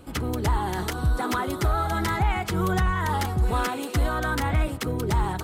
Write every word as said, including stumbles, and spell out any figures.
ikula. Tamali kolo na le chula. Mwali kiolo na le ikula.